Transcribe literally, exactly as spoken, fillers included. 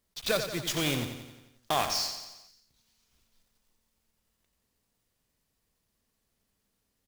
It's just between us.